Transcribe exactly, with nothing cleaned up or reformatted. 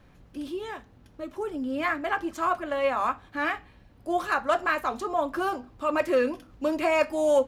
อีเหี้ยไม่พูดอย่างนี้ไม่รับผิดชอบกันเลยเหรอฮะกูขับรถมาสองชั่วโมงครึ่งพอมาถึงมึงเทกู